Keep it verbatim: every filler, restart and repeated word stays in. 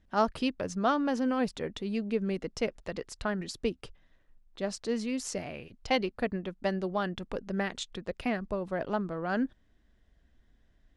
I'll keep as mum as an oyster till you give me the tip that it's time to speak. Just as you say, Teddy couldn't have been the one to put the match to the camp over at Lumber Run.